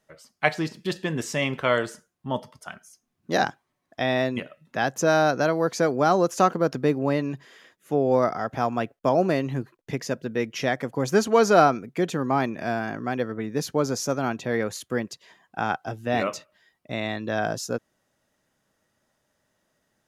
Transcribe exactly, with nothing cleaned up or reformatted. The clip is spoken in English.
Actually, it's just been the same cars multiple times. Yeah. And yeah. that's uh that works out well. Let's talk about the big win for our pal Mike Bowman, who picks up the big check. Of course, this was um good to remind uh, remind everybody. This was a Southern Ontario Sprint uh, event, yep. and uh, so